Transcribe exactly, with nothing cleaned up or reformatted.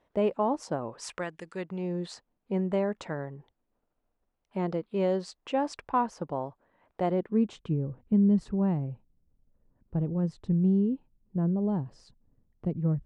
they also spread the good news in their turn. And it is just possible that it reached you in this way, but it was to me, nonetheless, that your